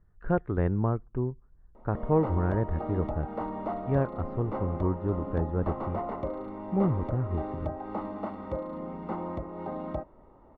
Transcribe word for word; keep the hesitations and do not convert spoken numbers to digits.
বিখ্যাত লেণ্ডমাৰ্কটো কাঠৰ ঘোঁৰাৰে ঢাকি ৰখাত ইয়াৰ আচল সৌন্দৰ্য লুকাই যোৱা দেখি মই হতাশ হৈছিলোঁ।